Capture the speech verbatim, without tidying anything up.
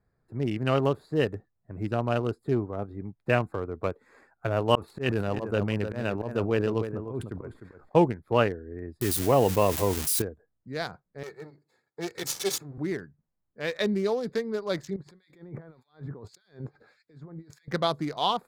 to me, even though I love Sid, and he's on my list too, obviously down further, but and I love Sid, and I love that main event. I love the way they look in the poster, but Hogan Flair is, is well above Hogan Sid. Yeah, and, and it's just weird. And, and the only thing that like seems to make any kind of logical sense is when you think about the off